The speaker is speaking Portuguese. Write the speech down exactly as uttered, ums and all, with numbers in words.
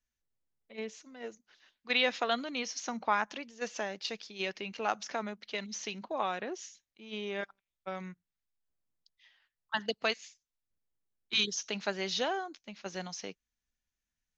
É isso mesmo. Guria, falando nisso, são quatro e dezessete aqui. Eu tenho que ir lá buscar o meu pequeno cinco horas. E, ahn, mas depois, isso, tem que fazer janta, tem que fazer não sei.